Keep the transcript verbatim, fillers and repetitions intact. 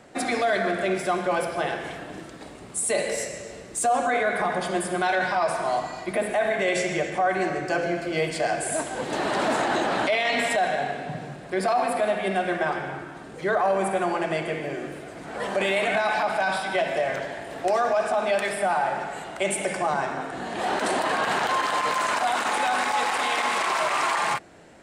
To be learned when things don't go as planned. Six, celebrate your accomplishments no matter how small, because every day should be a party in the W P H S. And seven, there's always going to be another mountain. You're always going to want to make it move. But it ain't about how fast you get there, or what's on the other side. It's the climb.